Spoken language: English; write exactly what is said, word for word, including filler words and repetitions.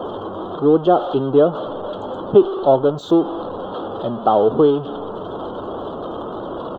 Rojak India, pig organ soup, and Tau Huay.